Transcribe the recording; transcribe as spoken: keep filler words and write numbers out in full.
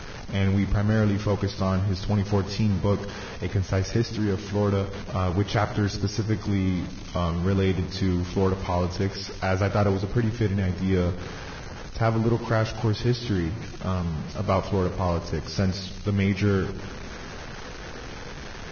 and we primarily focused on his twenty fourteen book, A Concise History of Florida, uh, with chapters specifically um, related to Florida politics, as I thought it was a pretty fitting idea to have a little crash course history um, about Florida politics, since the major